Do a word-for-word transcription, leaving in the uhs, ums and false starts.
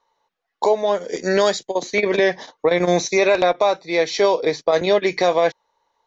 ¿Cómo no es posible renunciar a la patria, yo, español y caballero?